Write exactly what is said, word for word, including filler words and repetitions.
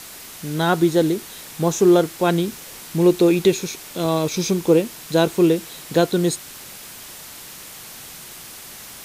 না ভিজালে মশলার পানি মূলত ইটে শোষণ করে, যার ফলে গাঁথুনি